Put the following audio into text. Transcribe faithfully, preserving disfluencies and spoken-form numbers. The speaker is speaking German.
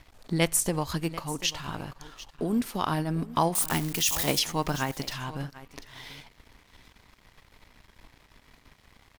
letzte Woche gecoacht habe und vor allem auf ein Gespräch vorbereitet habe.